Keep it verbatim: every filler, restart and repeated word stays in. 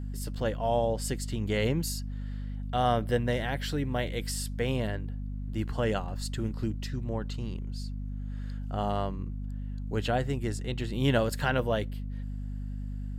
is to play all sixteen games, uh, then they actually might expand the playoffs to include two more teams, um, which I think is interesting. You know, it's kind of like